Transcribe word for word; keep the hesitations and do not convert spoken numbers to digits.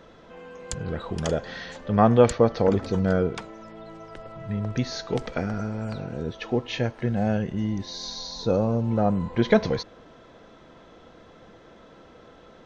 versioner där. De andra får jag ta lite med. Min biskop är Court Chaplain är i Sörmland. Du ska inte vara i